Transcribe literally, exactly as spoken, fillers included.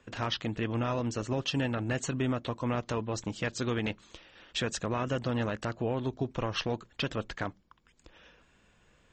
pred Háškym tribunálom za zločine nad nedsrbima tokom rata u Bosni i Hercegovini. Švedska vlada donijela je takvu odluku prošlog četvrtka.